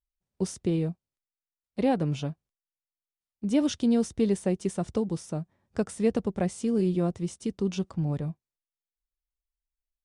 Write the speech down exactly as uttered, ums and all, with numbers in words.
Успею. Рядом же. Девушки не успели сойти с автобуса, как Света попросила ее отвезти тут же к морю.